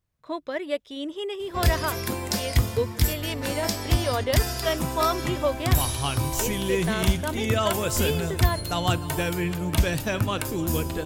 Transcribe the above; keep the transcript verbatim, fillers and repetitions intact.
आँखों पर यकीन ही नहीं हो रहा। इस बुक के लिए मेरा प्री ऑर्डर कंफर्म भी हो गया। මහන්සිලෙහි කියාවසන තවත් දැවෙනු බැහැ මතුවට